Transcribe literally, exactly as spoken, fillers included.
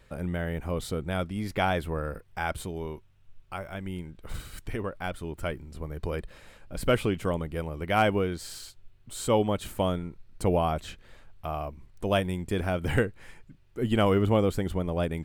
and Marian Hossa. Now, these guys were absolute, I, I mean, they were absolute titans when they played, especially Jarome Iginla. The guy was so much fun to watch. Um, the Lightning did have their, you know, it was one of those things when the Lightning